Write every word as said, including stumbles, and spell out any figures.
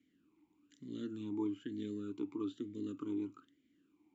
Ладно, я больше делаю, это просто была проверка.